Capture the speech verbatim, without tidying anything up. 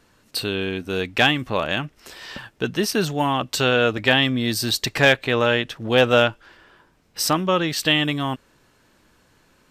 to the game player, but this is what uh, the game uses to calculate whether somebody standing on